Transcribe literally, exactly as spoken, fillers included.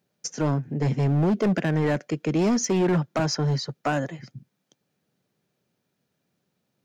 Mostró desde muy temprana edad que quería seguir los pasos de sus padres.